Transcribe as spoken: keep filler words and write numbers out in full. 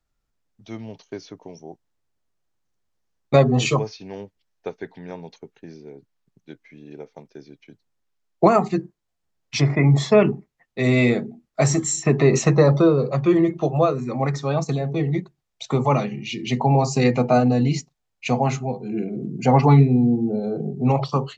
de montrer ce qu'on vaut. Ouais, bien Et sûr. toi, sinon, tu as fait combien d'entreprises euh, depuis la fin de tes études? Ouais, en fait, j'ai fait une seule. Et ah, c'est- c'était, c'était un peu, un peu unique pour moi. Mon expérience, elle est un peu unique. Parce que voilà, j'ai j'ai commencé data analyst. J'ai rejoint, euh, j'ai rejoint une, euh, une entreprise